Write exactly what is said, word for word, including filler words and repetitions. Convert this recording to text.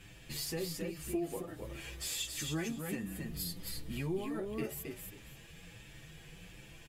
said before, strengthens your